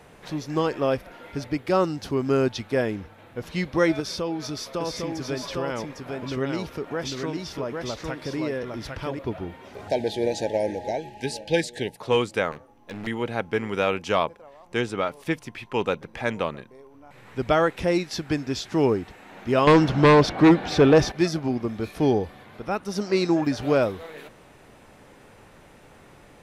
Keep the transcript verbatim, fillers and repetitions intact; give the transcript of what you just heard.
Whose nightlife has begun to emerge again. A few braver souls are starting to venture out, and the relief at restaurants like La Taqueria is palpable. This place could have closed down, and we would have been without a job. There's about fifty people that depend on it. The barricades have been destroyed. The armed masked groups are less visible than before, but that doesn't mean all is well.